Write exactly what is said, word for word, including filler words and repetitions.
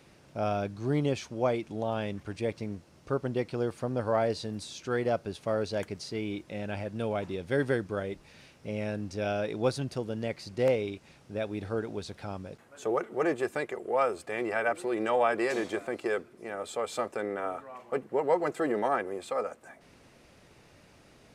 uh, greenish-white line projecting perpendicular from the horizon straight up as far as I could see, and I had no idea. Very, very bright. And uh, it wasn't until the next day that we'd heard it was a comet. So what, what did you think it was, Dan? You had absolutely no idea? Did you think you, you know, saw something? Uh, what, what went through your mind when you saw that thing?